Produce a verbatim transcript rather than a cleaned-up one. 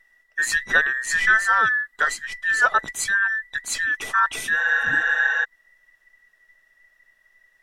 Sie können sicher sein, dass ich diese Aktion gezielt fortführe.